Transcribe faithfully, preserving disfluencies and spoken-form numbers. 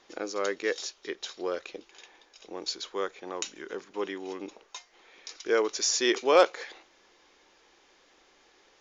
as I get it working. Once it's working, I'll, everybody will be able to see it work.